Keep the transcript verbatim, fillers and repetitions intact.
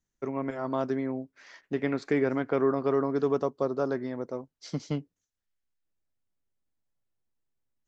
करूंगा, मैं आम आदमी हूँ, लेकिन उसके घर में करोड़ों करोड़ों के तो बताओ पर्दा लगे हैं, बताओ।